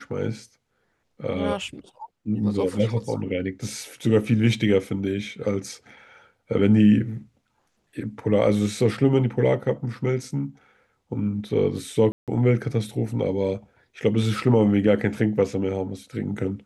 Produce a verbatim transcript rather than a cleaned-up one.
schmeißt. Äh, Ja, stimmt. Und äh, Wasserfonds Philosophisch. reinigt. Das ist sogar viel wichtiger, finde ich, als äh, wenn die Polar, also es ist auch schlimm, wenn die Polarkappen schmelzen und äh, das sorgt für Umweltkatastrophen, aber ich glaube, es ist schlimmer, wenn wir gar kein Trinkwasser mehr haben, was wir trinken können.